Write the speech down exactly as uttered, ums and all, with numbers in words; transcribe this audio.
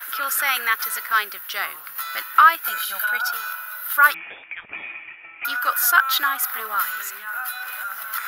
You're saying that as a kind of joke, but I think you're pretty. Frightening. You've got such nice blue eyes.